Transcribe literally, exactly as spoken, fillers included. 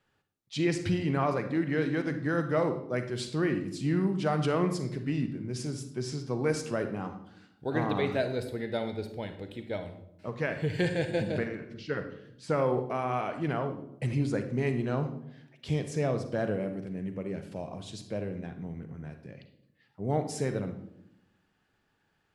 G S P, you know, I was like, dude, you're you're the you're a GOAT. Like, there's three. It's you, Jon Jones, and Khabib, and this is this is the list right now. We're gonna um, debate that list when you're done with this point, but keep going. Okay, debate it for sure. So, uh, you know, and he was like, man, you know, I can't say I was better ever than anybody I fought. I was just better in that moment on that day. I won't say that I'm